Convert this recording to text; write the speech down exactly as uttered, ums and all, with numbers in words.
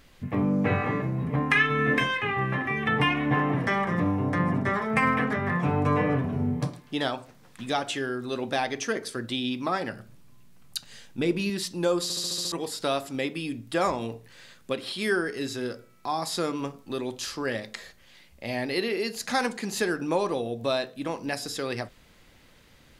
You know, you got your little bag of tricks for D minor. Maybe you know little stuff, maybe you don't, but here is an awesome little trick. And it, it's kind of considered modal, but you don't necessarily have